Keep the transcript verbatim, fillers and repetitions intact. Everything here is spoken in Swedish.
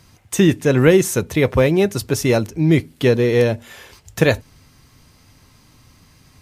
Titelracet, tre poäng är inte speciellt mycket. Det är trettio